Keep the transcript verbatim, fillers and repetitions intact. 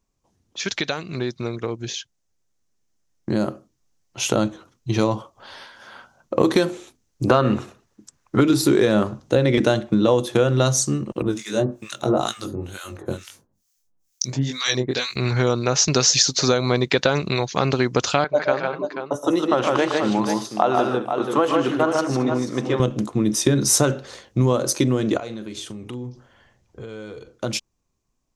Ich würde Gedanken lesen dann, glaube ich. Ja, stark. Ich auch. Okay, dann würdest du eher deine Gedanken laut hören lassen oder die Gedanken aller anderen hören können? Wie meine Gedanken hören lassen, dass ich sozusagen meine Gedanken auf andere übertragen kann. Dass du nicht mal sprechen musst. Alle, alle, zum Beispiel, du kannst kommuni- mit jemandem kommunizieren. Es ist halt nur, es geht nur in die eine Richtung. Du, äh, anstatt